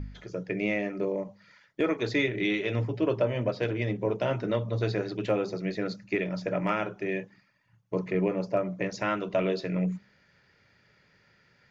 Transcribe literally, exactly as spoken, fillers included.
que está teniendo. Yo creo que sí, y en un futuro también va a ser bien importante, ¿no? No sé si has escuchado de estas misiones que quieren hacer a Marte, porque, bueno, están pensando tal vez en un